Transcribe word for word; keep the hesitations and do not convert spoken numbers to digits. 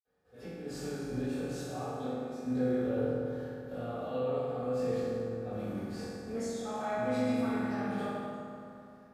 I think this is this should start like this interview does. Uh, a lot of conversation in coming weeks. Yes, uh, I appreciate you finding the time to talk.